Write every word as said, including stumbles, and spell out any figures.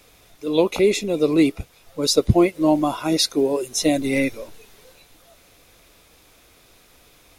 The location of the leap was the Point Loma High School in San Diego.